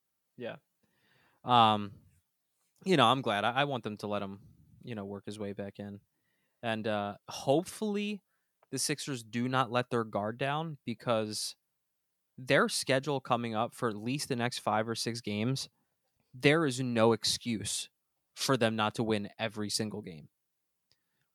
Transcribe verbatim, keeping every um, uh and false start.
Yeah. Um, you know, I'm glad. I, I want them to let him, you know, work his way back in. And uh, hopefully the Sixers do not let their guard down, because their schedule coming up for at least the next five or six games, there is no excuse for them not to win every single game.